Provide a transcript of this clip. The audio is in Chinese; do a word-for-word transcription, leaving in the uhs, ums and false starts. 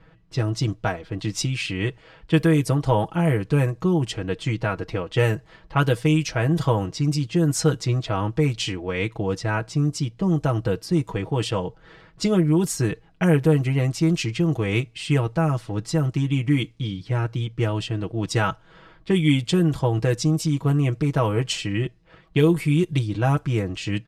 将近 百分之七十， 这对总统埃尔顿构成了巨大的挑战。他的非传统经济政策经常被指为国家经济动荡的罪魁祸首。尽管如此，埃尔顿仍然坚持认为需要大幅降低利率以压低飙升的物价，这与正统的经济观念背道而驰。由于里拉贬值